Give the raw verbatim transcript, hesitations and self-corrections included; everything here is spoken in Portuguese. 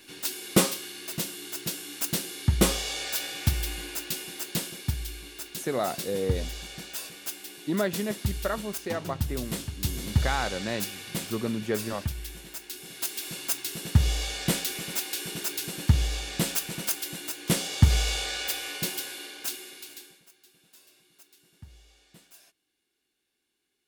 Sei lá, é... imagina que pra você abater um, um cara, né, jogando de avião...